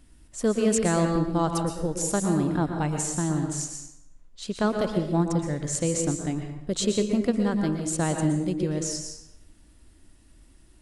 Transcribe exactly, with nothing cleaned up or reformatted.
Sylvia's galloping thoughts were pulled suddenly up by his silence. She felt that he wanted her to say something, but she could think of nothing besides an ambiguous